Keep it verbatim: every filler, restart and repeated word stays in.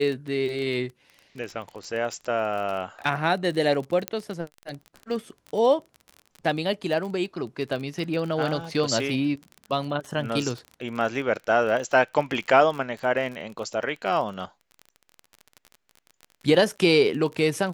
desde... De San José hasta... Ajá, desde el aeropuerto hasta San Carlos, o también alquilar un vehículo, que también sería una buena ah, opción, pues sí. Así van más tranquilos. Nos, y más libertad, ¿verdad? ¿Está complicado manejar en, en Costa Rica o no? Vieras que lo que es San